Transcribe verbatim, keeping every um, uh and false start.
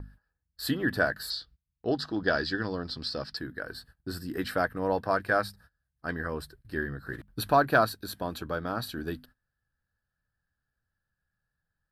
Senior techs, old school guys, you're going to learn some stuff too, guys. This is the H V A C Know-It-All podcast. I'm your host, Gary McCready. This podcast is sponsored by Master. They